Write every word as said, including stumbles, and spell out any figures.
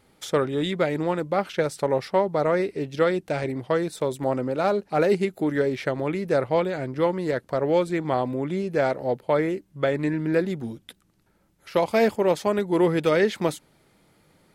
استرالیایی به عنوان بخشی از تلاش‌ها برای اجرای تحریم‌های سازمان ملل علیه کره شمالی در حال انجام یک پرواز معمولی در آب‌های بین المللی بود. شاخه خراسان گروه داعش مسئول